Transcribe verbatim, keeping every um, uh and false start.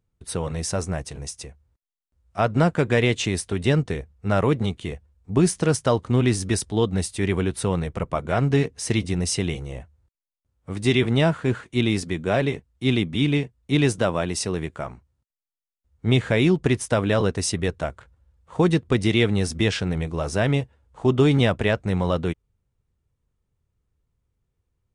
революционной сознательности. Однако горячие студенты, народники, быстро столкнулись с бесплодностью революционной пропаганды среди населения. В деревнях их или избегали, или били, или сдавали силовикам. Михаил представлял это себе так: ходит по деревне с бешеными глазами, худой неопрятный молодой